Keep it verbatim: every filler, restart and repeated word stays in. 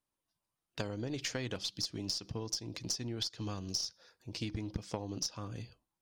There are many trade-offs between supporting continuous commands and keeping performance high.